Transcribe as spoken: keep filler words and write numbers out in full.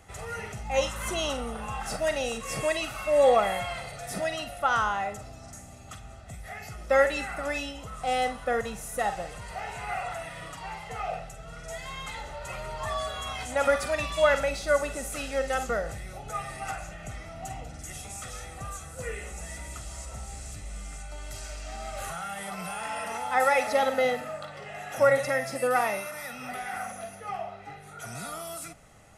eighteen, twenty, twenty-four, twenty-five, thirty-three, and thirty-seven. Number twenty-four, make sure we can see your number. All right, gentlemen, quarter turn to the right.